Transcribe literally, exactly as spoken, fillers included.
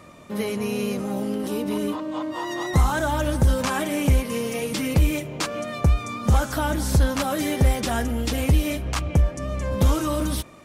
Beni mum gibi arardın her yeri eğderi, bakarsın öyleden beri durursun.